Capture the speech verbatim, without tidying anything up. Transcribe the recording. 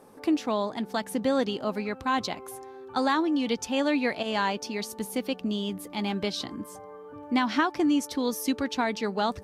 control, and flexibility over your projects, allowing you to tailor your A I to your specific needs and ambitions. Now, how can these tools supercharge your wealth